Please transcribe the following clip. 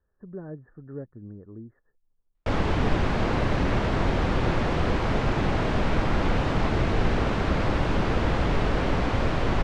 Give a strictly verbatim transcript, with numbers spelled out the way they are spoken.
Obliged for directing me, at least.